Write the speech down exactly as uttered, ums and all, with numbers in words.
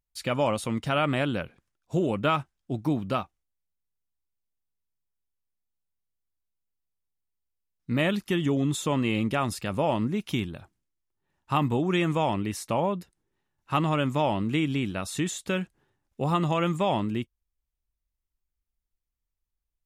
ska vara som karameller, hårda och goda. Melker Jonsson är en ganska vanlig kille. Han bor i en vanlig stad, han har en vanlig lilla syster och han har en vanlig